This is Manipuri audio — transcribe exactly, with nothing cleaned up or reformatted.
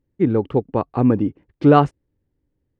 ꯂꯧꯊꯣꯛꯄ ꯑꯃꯗꯤ ꯒ꯭ꯂꯥꯁ